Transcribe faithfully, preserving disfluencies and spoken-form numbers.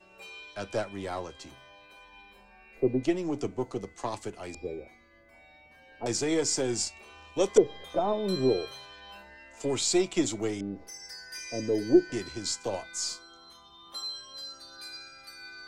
at that reality. So beginning with the book of the prophet Isaiah. Isaiah says, "Let the scoundrel forsake his ways and the wicked his thoughts."